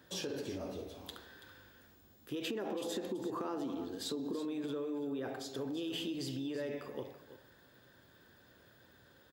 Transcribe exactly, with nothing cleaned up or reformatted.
Prostředky na toto. Většina prostředků pochází ze soukromých zdrojů, jak z drobnějších sbírek od